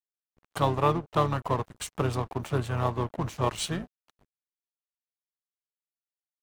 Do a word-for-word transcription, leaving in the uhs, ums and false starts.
Caldrà adoptar un acord exprés del Consell General del Consorci?